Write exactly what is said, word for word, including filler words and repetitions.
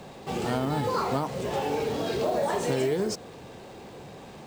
All right, well, there he is.